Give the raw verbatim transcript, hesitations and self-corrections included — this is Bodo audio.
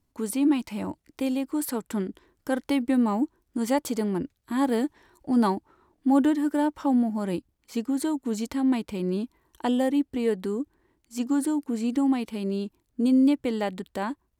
गुजि मायथाइयाव तेलुगु सावथुन कर्तव्यमआव नुजाथिदोंमोन आरो उनाव मदद होग्रा फाव महरै जिगुजौ गुजिथाम मायथाइनि आल्लरी प्रियुडु, जिगुजौ गुजिद' मायथाइनि निन्ने पेल्लादुता